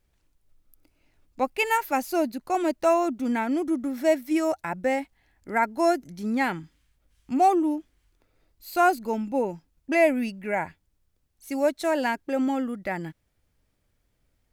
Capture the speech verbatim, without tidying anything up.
Burkina Faso dukɔmetɔwo ɖuna nuɖuɖu veviwo abe ragot ɖinyam, mɔlu, sauce gombo kple riz gras si wotsɔ lã kple mɔlu ɖana.